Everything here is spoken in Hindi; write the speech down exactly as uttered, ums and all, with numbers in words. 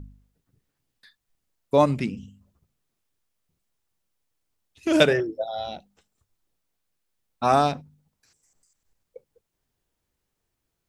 कौन थी? अरे यार। हाँ।